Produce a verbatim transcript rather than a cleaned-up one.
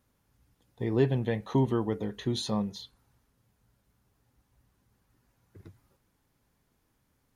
They live in Vancouver with their two sons.